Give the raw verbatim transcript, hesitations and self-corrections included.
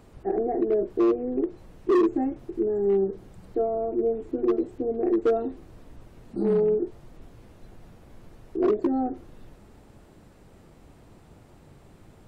đã nhận được cái chính sách mà cho bên sư sư mẹ cho ừ. để cho